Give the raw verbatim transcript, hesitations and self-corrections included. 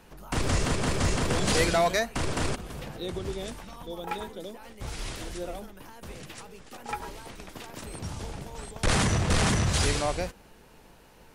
एक डाउन है, एक गोली है, दो बंदे। चलो दे रहा हूं, एक नॉक है।